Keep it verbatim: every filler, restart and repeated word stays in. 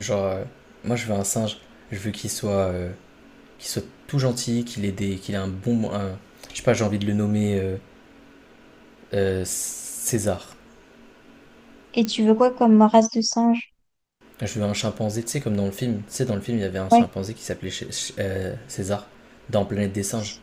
Genre, euh, moi je veux un singe. Je veux qu'il soit, euh, qu'il soit tout gentil, qu'il ait des, qu'il ait un bon, un, je sais pas, j'ai envie de le nommer euh, euh, César. Et tu veux quoi comme race de singe? Je veux un chimpanzé, tu sais, comme dans le film. Tu sais, dans le film, il y avait un Ouais. chimpanzé qui s'appelait Ch- Ch- euh, César, dans Planète des singes.